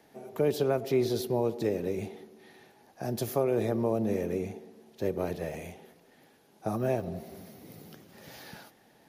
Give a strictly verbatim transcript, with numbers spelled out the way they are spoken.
Grow to love Jesus more dearly and to follow him more nearly day by day. Amen.